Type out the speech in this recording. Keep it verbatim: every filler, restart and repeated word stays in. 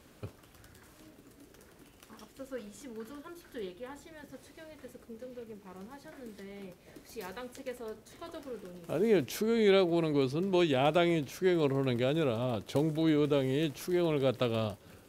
앞서서 이십오 조 삼십 조 얘기하시면서 추경에 대해서 긍정적인 발언 하셨는데 혹시 야당 측에서 추가적으로 논의? 아니, 추경이라고 하는 것은 뭐 야당이 추경을 하는 게 아니라 정부 여당이 추경을 갖다가